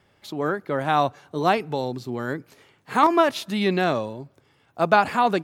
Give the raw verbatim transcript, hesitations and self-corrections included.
work or how light bulbs work. How much do you know about how the